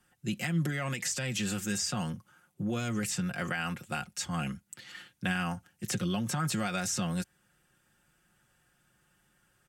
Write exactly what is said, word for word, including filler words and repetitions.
The embryonic stages of this song were written around that time. Now, it took a long time to write that song.